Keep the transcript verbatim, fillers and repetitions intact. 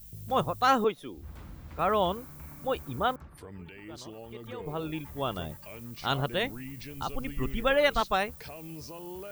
মই হতাশ হৈছো কাৰণ মই ইমান কেতিয়াও ভাল লীল পোৱা নাই আনহাতে আপুনি প্ৰতিবাৰে এটা পায়